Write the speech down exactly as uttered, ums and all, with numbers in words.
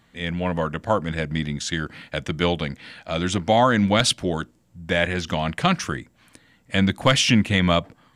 in one of our department head meetings here at the building. Uh, there's a bar in Westport that has gone country. And the question came up,